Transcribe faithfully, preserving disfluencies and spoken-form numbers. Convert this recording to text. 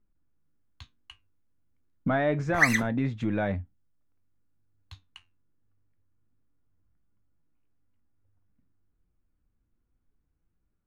My exam na dis July.